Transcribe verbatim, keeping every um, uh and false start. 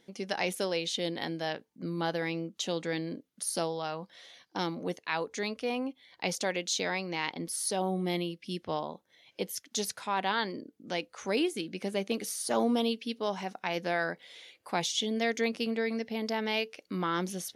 through the isolation and the mothering children solo um, without drinking, I started sharing that, and so many people, it's just caught on like crazy, because I think so many people have either questioned their drinking during the pandemic, moms